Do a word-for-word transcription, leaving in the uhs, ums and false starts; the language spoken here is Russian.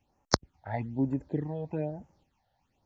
Ай, будет круто!